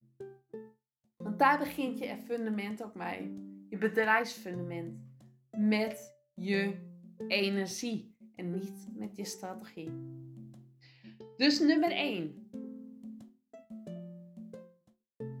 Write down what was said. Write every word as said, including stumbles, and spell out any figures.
Want daar begint je fundament ook mee. Je bedrijfsfundament. Met je energie. En niet met je strategie. Dus nummer één.